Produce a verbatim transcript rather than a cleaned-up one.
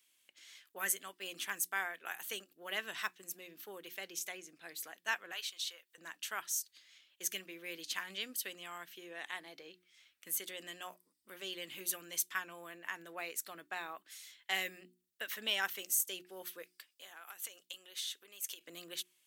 why is it not being transparent? Like, I think whatever happens moving forward, if Eddie stays in post, like that relationship and that trust is going to be really challenging between the R F U and Eddie, considering they're not revealing who's on this panel and, and the way it's gone about. Um, but for me, I think Steve Borthwick, you know, I think English, we need to keep an English